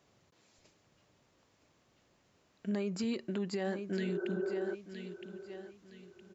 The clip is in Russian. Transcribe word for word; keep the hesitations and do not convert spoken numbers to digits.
найди дудя на ютубе